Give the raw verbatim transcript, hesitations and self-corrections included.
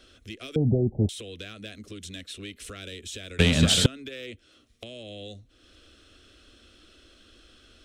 The other dates are sold out. That includes next week, Friday, Saturday, and Saturday. Sunday, all